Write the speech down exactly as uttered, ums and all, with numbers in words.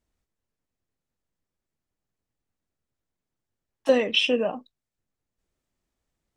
对，是的。